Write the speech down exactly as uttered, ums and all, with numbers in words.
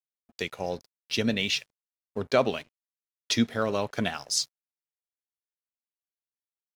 they called gemination, or doubling, two parallel canals.